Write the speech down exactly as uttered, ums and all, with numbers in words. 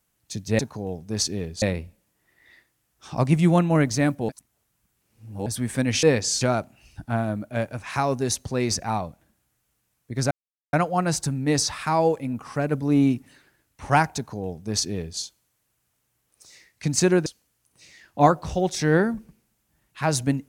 today this is. I'll give you one more example as we finish this up um, of how this plays out. Because I, I don't want us to miss how incredibly practical this is. Consider this. Our culture has been